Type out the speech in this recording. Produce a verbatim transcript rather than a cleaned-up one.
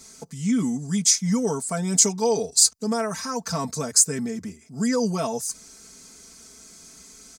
help you reach your financial goals, no matter how complex they may be. Real Wealth